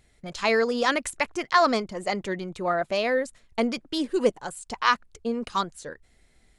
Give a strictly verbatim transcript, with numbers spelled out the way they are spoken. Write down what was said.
An entirely unexpected element has entered into our affairs, and it behoveth us to act in concert.